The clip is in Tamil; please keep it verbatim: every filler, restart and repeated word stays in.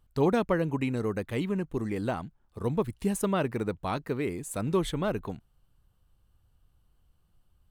தோடா பழங்குடியினரோட கைவினைப்பொருள் எல்லாம் ரொம்ப வித்தியாசமா இருக்கறத பாக்கவே சந்தோஷமா இருக்கும்.